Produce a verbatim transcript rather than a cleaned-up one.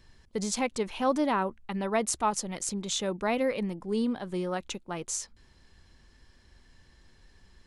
The detective held it out, and the red spots on it seemed to show brighter in the gleam of the electric lights.